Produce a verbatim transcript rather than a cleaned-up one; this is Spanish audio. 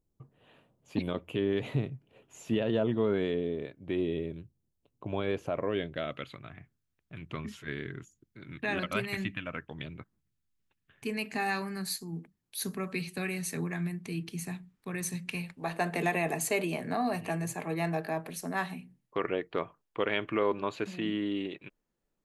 sino que sí hay algo de, de como de desarrollo en cada personaje. Entonces, mm, la Claro, verdad es que sí te tienen, la recomiendo. tiene cada uno su, su propia historia seguramente y quizás por eso es que es bastante larga la serie, ¿no? Están Ujú. desarrollando a cada personaje. Correcto. Por ejemplo, no sé Mm. si